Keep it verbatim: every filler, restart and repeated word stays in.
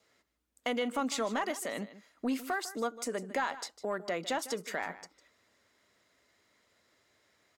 And in functional medicine, we first look to the gut or digestive tract